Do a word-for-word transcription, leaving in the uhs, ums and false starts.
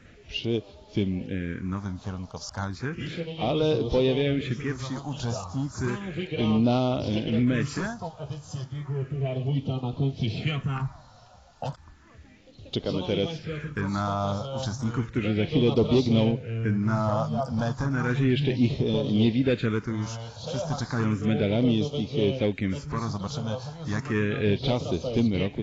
przy tym nowym kierunkowskazie, ale pojawiają się pierwsi uczestnicy na mecie. Czekamy teraz na uczestników, którzy za chwilę dobiegną na metę. Na razie jeszcze ich nie widać, ale to już wszyscy czekają z medalami. Jest ich całkiem sporo. Zobaczymy, jakie czasy w tym roku